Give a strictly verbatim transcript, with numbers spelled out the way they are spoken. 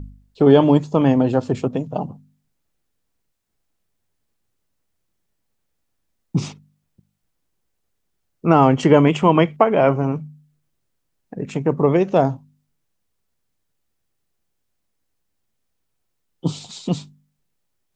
Que eu ia muito também, mas já fechou tentando. Não, antigamente mamãe que pagava, né? Aí tinha que aproveitar.